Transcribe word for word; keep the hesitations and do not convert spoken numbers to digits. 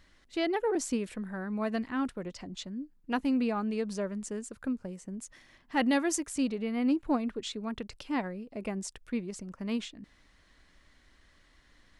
She had never received from her more than outward attention, nothing beyond the observances of complaisance, had never succeeded in any point which she wanted to carry against previous inclination.